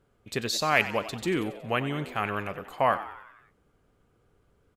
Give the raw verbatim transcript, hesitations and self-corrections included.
to decide what to do when you encounter another car.